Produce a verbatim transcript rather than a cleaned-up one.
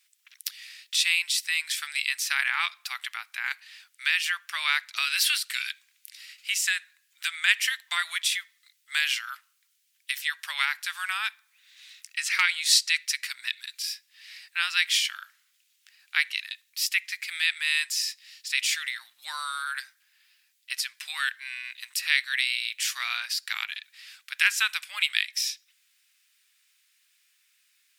Change things from the inside out. Talked about that. Measure, proact. Oh, this was good. He said the metric by which you measure if you're proactive or not is how you stick to commitments. And I was like, sure, I get it. Stick to commitments, stay true to your word. It's important. Integrity, trust, got it. But that's not the point he makes.